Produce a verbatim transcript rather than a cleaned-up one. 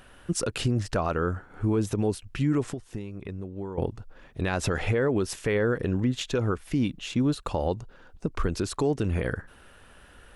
Once a king's daughter, who was the most beautiful thing in the world, and as her hair was fair and reached to her feet, she was called the Princess Goldenhair.